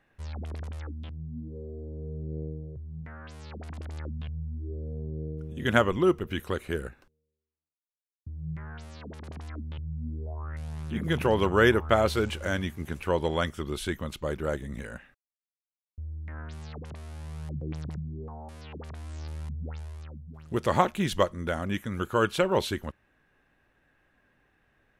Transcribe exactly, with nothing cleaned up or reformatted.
You can have it loop if you click here. You can control the rate of passage, and you can control the length of the sequence by dragging here. With the hotkeys button down, you can record several sequences.